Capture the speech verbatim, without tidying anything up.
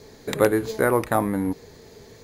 But it's, that'll come in